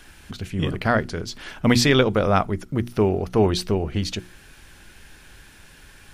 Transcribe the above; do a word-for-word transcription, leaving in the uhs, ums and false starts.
a few yeah. of the characters. And we see a little bit of that with, with Thor. Thor is Thor. He's just